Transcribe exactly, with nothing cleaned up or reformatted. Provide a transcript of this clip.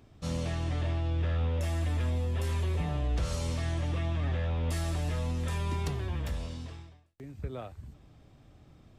Piénsela.